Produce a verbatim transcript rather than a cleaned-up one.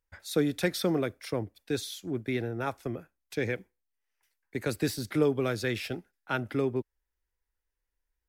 So you take someone like Trump, this would be an anathema to him because this is globalization and global